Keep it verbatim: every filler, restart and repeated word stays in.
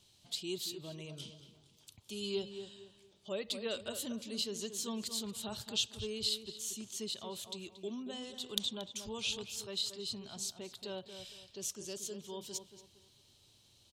Tets übernehmen. Die heutige öffentliche Sitzung zum Fachgespräch bezieht sich auf die umwelt- und naturschutzrechtlichen Aspekte des Gesetzentwurfs